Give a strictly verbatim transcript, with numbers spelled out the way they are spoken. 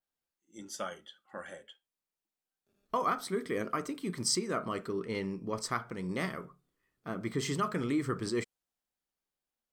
inside her head. Oh, absolutely. And I think you can see that, Michael, in what's happening now, uh, because she's not going to leave her position